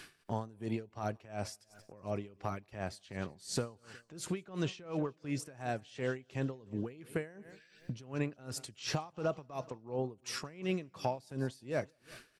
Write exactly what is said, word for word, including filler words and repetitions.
on the video podcast or audio podcast channels. So this week on the show, we're pleased to have Sherry Kendall of Wayfair joining us to chop it up about the role of training in call center C X.